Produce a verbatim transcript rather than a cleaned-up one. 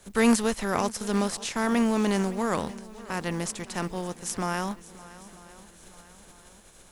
brings with her also the most charming woman in the world," added Mister Temple with a smile.